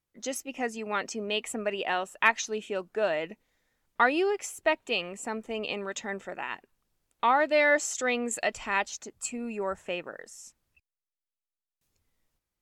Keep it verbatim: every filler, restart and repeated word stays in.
just because you want to make somebody else actually feel good, are you expecting something in return for that? Are there strings attached to your favors?